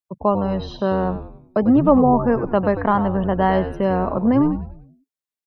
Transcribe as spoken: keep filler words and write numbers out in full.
виконуєш одні вимоги, у тебе екрани виглядають одним